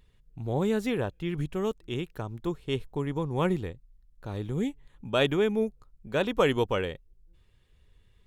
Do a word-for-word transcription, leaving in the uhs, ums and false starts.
মই আজি ৰাতিৰ ভিতৰত এই কামটো শেষ কৰিব নোৱাৰিলে কাইলৈ বাইদেৱে মোক গালি পাৰিব পাৰে।